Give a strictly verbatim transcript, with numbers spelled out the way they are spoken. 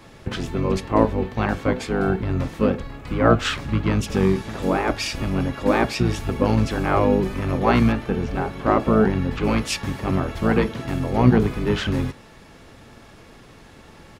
which is the most powerful plantar flexor in the foot. The arch begins to collapse, and when it collapses, the bones are now in alignment that is not proper, and the joints become arthritic, and the longer the condition